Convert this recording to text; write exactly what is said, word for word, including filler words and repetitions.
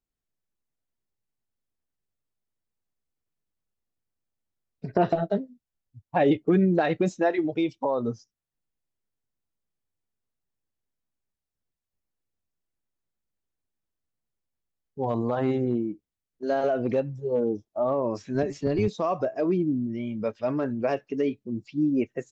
هيكون هيكون سيناريو مخيف خالص. والله لا لا بجد. اه سينا- سيناريو صعب قوي، ان بفهم ان الواحد كده يكون فيه يحس